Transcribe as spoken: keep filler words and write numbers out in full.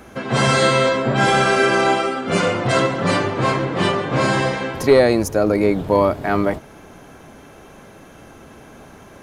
Tre inställda gig på en vecka.